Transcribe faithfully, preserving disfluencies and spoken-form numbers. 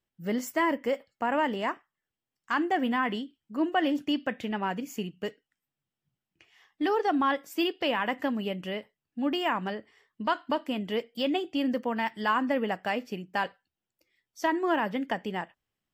Wills தான் இருக்கு, பரவாயில்லையா? அந்த வினாடி கும்பலில் தீப்பற்றின மாதிரி சிரிப்பு. லூர்தம்மாள் சிரிப்பை அடக்க முயன்று முடியாமல் பக் பக் என்று எண்ணெய் தீர்ந்து போன லாந்தர் விளக்காய் சிரித்தாள். சண்முகராஜன் கத்தினார்,